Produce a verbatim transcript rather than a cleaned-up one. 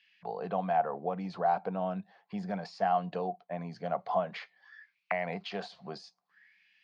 It don't matter what he's rapping on. He's going to sound dope and he's going to punch. And it just was